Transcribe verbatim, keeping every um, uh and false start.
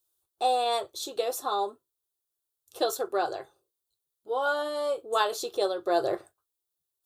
And she goes home, kills her brother. What? Why did she kill her brother?